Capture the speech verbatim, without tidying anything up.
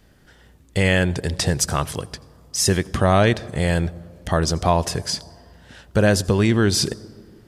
and intense conflict, civic pride, and partisan politics. But as believers